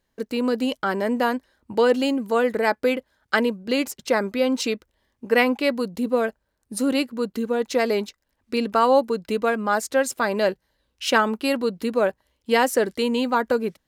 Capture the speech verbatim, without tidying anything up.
सर्तीं मदीं आनंदान Berlin world rapid आनी blitz championship, Grenke बुध्दिबळ, Zurich बुध्दिबळ challenge, Bilbao बुध्दिबळ masters final, Shamkir बुध्दिबळ ह्या सर्तींनीय वांटो घेतलो.